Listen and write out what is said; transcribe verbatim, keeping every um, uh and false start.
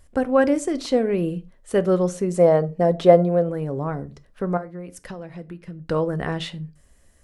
"But what is it, chérie?" said little Suzanne, now genuinely alarmed, for Marguerite's color had become dull and ashen.